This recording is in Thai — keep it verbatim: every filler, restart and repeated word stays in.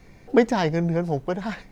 ไม่จ่ายเงินเดือนผมก็ได้